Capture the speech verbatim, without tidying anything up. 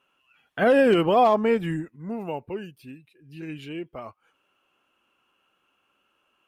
Elle est le bras armé du mouvement politique dirigé par